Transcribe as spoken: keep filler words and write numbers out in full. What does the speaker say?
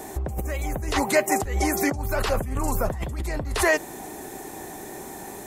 The easy you get it, the easy uza kafiruza. We can detect